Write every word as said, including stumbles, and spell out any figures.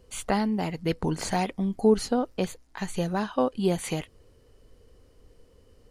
estándar de pulsar un cursor es hacia abajo y hacia arriba.